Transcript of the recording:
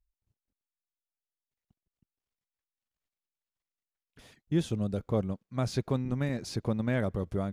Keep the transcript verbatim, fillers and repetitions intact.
Io sono d'accordo, ma secondo me, secondo me era proprio anche